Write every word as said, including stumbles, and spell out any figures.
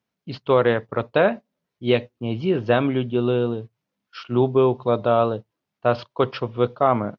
Історія про те, як князі землю ділили, шлюби укладали та з кочовиками